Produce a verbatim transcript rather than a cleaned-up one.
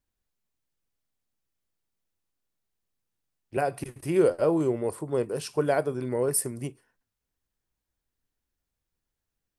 لا كتير قوي، ومفروض ما يبقاش كل عدد المواسم دي.